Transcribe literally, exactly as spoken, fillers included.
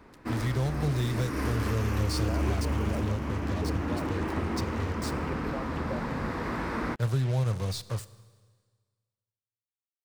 If you don't believe it, there's really no sense asking if you don't think God's going to display creativity. Every one of us are